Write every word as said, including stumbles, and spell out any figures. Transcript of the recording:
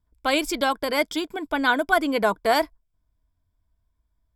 பயிற்சி டாக்டர ட்ரீட்மென்ட் பண்ண அனுப்பாதீங்க டாக்டர்.